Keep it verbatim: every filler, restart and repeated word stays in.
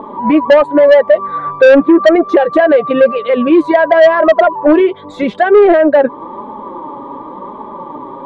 big boss में गए थे तो इनकी उतनी चर्चा नहीं थी, लेकिन एल्विस यादव यार मतलब पूरी सिस्टम ही हैंग कर